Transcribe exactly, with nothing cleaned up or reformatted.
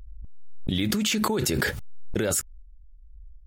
Летучий котик. Рассказ.